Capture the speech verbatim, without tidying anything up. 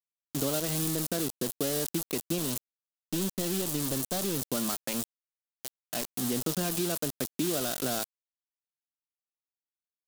dólares en inventario, usted puede decir que tiene quince días de inventario en su almacén. Y entonces aquí la perspectiva, la, la,